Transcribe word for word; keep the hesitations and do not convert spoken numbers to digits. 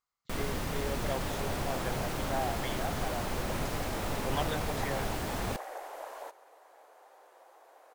¿Qué otra opción o alternativa había para tomarlo en consideración?